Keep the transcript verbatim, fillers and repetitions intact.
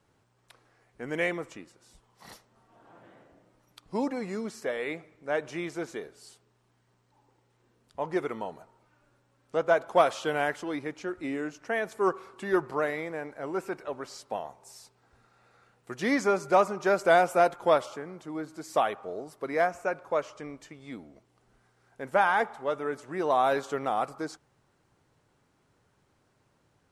In the name of Jesus. Who do you say that Jesus is? I'll give it a moment. Let that question actually hit your ears, transfer to your brain, and elicit a response. For Jesus doesn't just ask that question to his disciples, but he asks that question to you. In fact, whether it's realized or not, this